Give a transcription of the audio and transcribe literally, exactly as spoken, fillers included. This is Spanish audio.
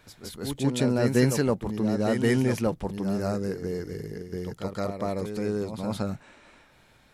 escúchenlas, dense la oportunidad, denles la oportunidad de, de, de, de tocar para ustedes, ¿no? O sea,